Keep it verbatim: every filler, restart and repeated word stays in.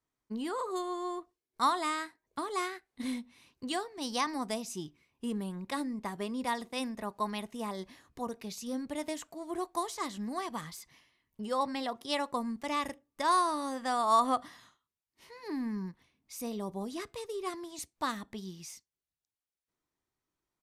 ¡Yujú! Hola, hola. Yo me llamo Desi y me encanta venir al centro comercial porque siempre descubro cosas nuevas. Yo me lo quiero comprar todo. Hmm, se lo voy a pedir a mis papis.